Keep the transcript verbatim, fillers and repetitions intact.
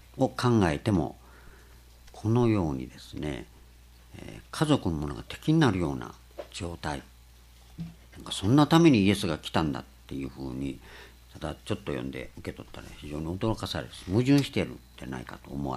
を考えても、このようにですね、えー、家族のものが敵になるような状態、なんかそんなためにイエスが来たんだっていうふうに、ただちょっと読んで受け取ったら非常に驚かされる、矛盾しているんじゃないかと思われる。